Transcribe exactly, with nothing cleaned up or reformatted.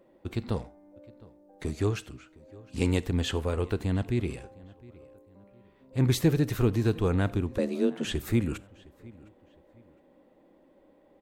Τοκετό. Και ο γιος τους γεννιέται με σοβαρότατη αναπηρία. Εμπιστεύεται τη φροντίδα του ανάπηρου παιδιού του σε φίλους